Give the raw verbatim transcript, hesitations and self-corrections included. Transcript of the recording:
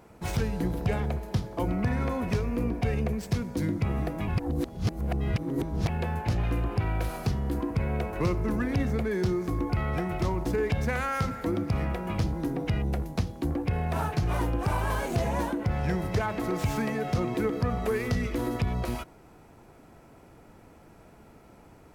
Say you've got a million things to do, but the reason is you don't take time for you. Oh, oh, oh, yeah. You've got to see it a different way.